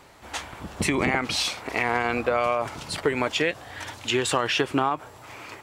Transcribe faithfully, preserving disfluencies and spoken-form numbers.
two amps, and uh, that's pretty much it. G S R shift knob,